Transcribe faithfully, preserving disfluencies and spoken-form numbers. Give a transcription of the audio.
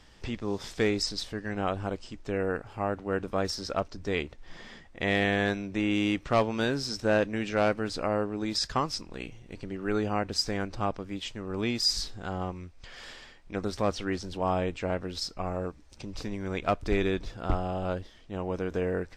people face is figuring out how to keep their hardware devices up to date. And the problem is, is that new drivers are released constantly. It can be really hard to stay on top of each new release. Um, you know, there's lots of reasons why drivers are continually updated. Uh, you know, whether they're